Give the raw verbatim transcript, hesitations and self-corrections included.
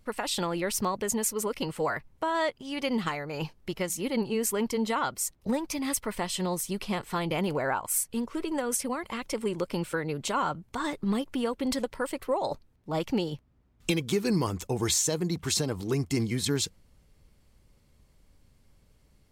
Professional your small business was looking for. But you didn't hire me because you didn't use LinkedIn Jobs. LinkedIn has professionals you can't find anywhere else, including those who aren't actively looking for a new job, but might be open to the perfect role, like me. In a given month, over seventy percent of LinkedIn users